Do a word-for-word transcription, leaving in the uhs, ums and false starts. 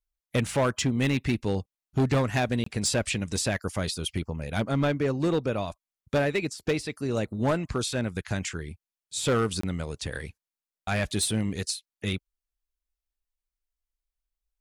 and far too many people who don't have any conception of the sacrifice those people made. I, I might be a little bit off, but I think it's basically like one percent of the country serves in the military. I have to assume it's a